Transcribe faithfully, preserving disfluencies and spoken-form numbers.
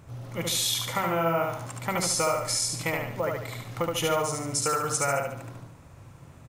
which kind of kind of sucks. You can't like put gels in servers that